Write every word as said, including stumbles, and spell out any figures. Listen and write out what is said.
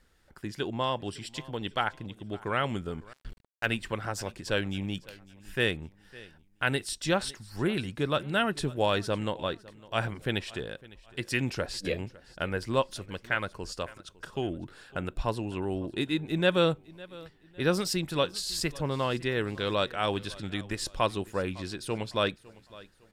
these little marbles. You stick them on your back and you can walk around with them, and each one has like its own unique thing. And it's just really good. Like, narrative-wise, I'm not like, I haven't finished it. It's interesting, yeah. and there's lots of mechanical stuff that's cool, and the puzzles are all... It, it, it never... It doesn't seem to, like, sit on an idea and go like, oh, we're just going to do this puzzle for ages. It's almost like